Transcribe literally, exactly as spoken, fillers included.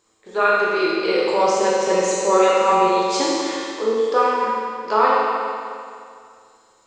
Güzel de bir e, konsept hani spor yapan biri için. O yüzden galiba